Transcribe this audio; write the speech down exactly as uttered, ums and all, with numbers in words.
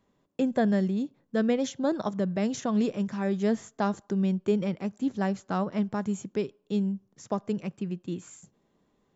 internally the management of the bank strongly encourages staff to maintain an active lifestyle and participate in sporting activities